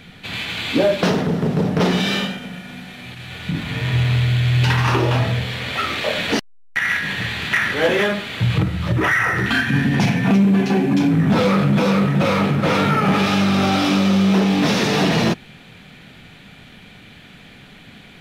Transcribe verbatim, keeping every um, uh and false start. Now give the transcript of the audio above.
Yes. Ready him?